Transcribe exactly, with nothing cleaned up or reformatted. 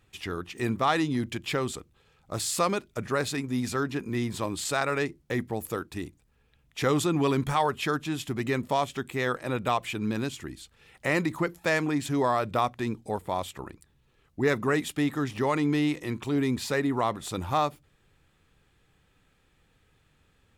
Church inviting you to Chosen, a summit addressing these urgent needs on Saturday, April thirteenth. Chosen will empower churches to begin foster care and adoption ministries and equip families who are adopting or fostering. We have great speakers joining me, including Sadie Robertson Huff,